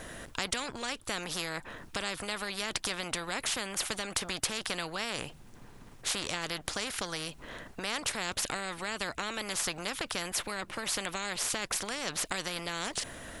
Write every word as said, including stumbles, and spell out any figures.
I don't like them here, but I've never yet given directions for them to be taken away." She added playfully, "Man-traps are of rather ominous significance where a person of our sex lives, are they not?"